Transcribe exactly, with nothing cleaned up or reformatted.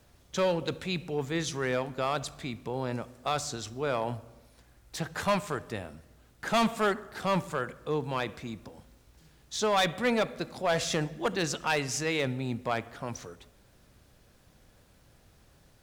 told the people of Israel, God's people, and us as well, to comfort them. Comfort, comfort, O my people. So I bring up the question, what does Isaiah mean by comfort?